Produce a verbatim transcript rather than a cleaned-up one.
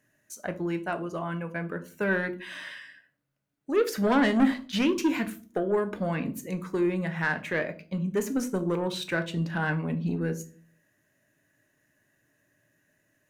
I believe that was on November third. Leafs won. J T had four points, including a hat trick. And he, this was the little stretch in time when he was